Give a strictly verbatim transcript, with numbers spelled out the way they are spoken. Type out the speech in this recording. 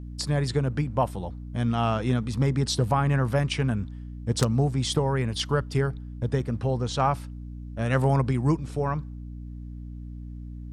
Cincinnati's going to beat Buffalo. And, uh, you know, maybe it's divine intervention and it's a movie story and it's script here that they can pull this off. And everyone will be rooting for them.